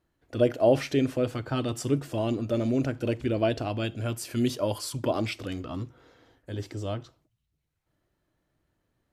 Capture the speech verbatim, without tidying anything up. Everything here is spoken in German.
direkt aufstehen, voll verkadert zurückfahren und dann am Montag direkt wieder weiterarbeiten, hört sich für mich auch super anstrengend an, ehrlich gesagt.